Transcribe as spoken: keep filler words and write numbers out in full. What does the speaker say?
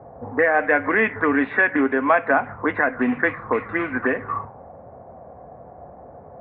They had agreed to reschedule the matter, which had been fixed for Tuesday,